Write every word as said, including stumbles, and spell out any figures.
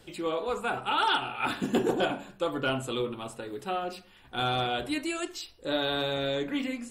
Konnichiwa, what's that? Ah! Dobar dan, salut, namaste, with Taj. Uh, dia diuch. Uh, greetings.